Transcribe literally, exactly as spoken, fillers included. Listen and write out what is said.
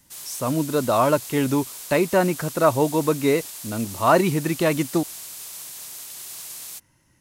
ಸಮುದ್ರದ್ ಆಳಕ್ಕಿಳ್ದು ಟೈಟಾನಿಕ್ ಹತ್ರ ಹೋಗೋ ಬಗ್ಗೆ ನಂಗ್ ಭಾರಿ ಹೆದ್ರಿಕೆ ಆಗಿತ್ತು.